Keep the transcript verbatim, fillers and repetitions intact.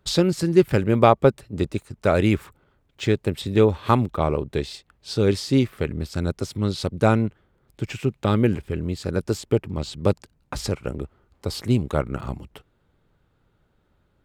سن سٕنٛدِ فِلمہِ باپتھ دِتِکھ تعریف چھِ تٔمۍ سٕنٛدٮ۪و ہم کالَو دٔسۍ سٲرسی فِلمی صنعتس منٛز سپدان تہٕ چھُ سُہ تامِل فِلمی صنعتس پٮ۪ٹھ مثبت اثر رنگہِ تسلیم کرنہٕ آمُت۔